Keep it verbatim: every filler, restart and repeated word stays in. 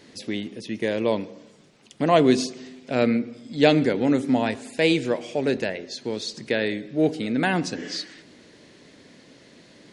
as we as we go along. When I was um, younger, one of my favourite holidays was to go walking in the mountains.